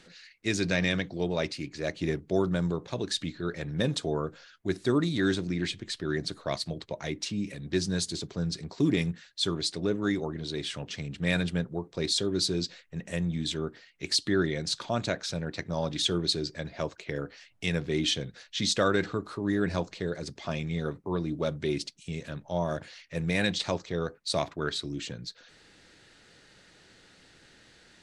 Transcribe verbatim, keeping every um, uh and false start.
is a dynamic global I T executive, board member, public speaker, and mentor with thirty years of leadership experience across multiple I T and business disciplines, including service delivery, organizational change management, workplace services, and end user experience, contact center technology services, and healthcare innovation. She started her career in healthcare as a pioneer of early web-based E M R and managed healthcare software solutions.